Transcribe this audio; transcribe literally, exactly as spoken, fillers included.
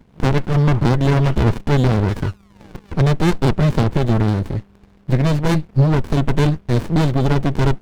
કાર્યક્રમમાં ભાગ લેવા માટે ઓસ્ટ્રેલિયા આવે છે અને તે આપણી સાથે જોડાયા છે. જિગ્નેશભાઈ, હું વત્સલ પટેલ એસબીએસ ગુજરાતી તરફ